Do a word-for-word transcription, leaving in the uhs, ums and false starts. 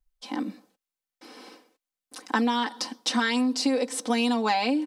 him. I'm not trying to explain away